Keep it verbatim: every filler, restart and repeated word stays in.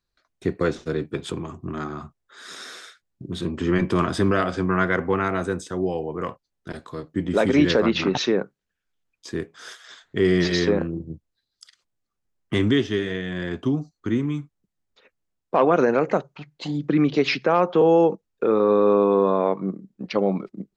che poi sarebbe insomma una semplicemente una sembra, sembra una carbonara senza uovo, però ecco, è più La difficile gricia farla. dici? Sì, Sì. sì, E, sì. e invece tu, primi? Ma guarda, in realtà tutti i primi che hai citato, eh, diciamo,